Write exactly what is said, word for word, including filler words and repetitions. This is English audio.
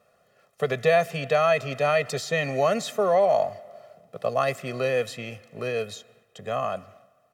For the death he died, he died to sin once for all, but the life he lives, he lives to God.